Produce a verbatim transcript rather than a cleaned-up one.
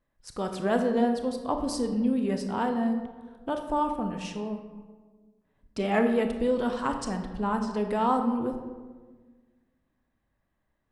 Scott's residence was opposite New Year's Island, not far from the shore. There he had built a hut and planted a garden with